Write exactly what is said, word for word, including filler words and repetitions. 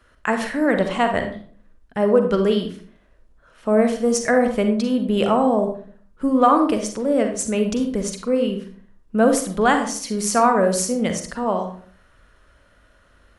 I've heard of heaven, I would believe, for if this earth indeed be all, who longest lives may deepest grieve, most blessed who sorrows soonest call.